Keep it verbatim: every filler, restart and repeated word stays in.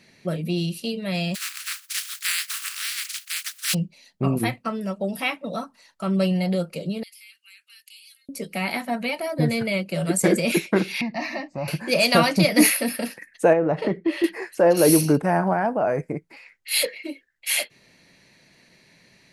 Bởi vì khi mà họ phát Ừm. âm nó cũng khác nữa. Còn mình là được, kiểu như là, tha hóa qua cái chữ cái alphabet á, cho nên là, kiểu, nó sẽ dễ Sao dễ sao nói chuyện. sao em lại sao em lại dùng từ tha hóa vậy?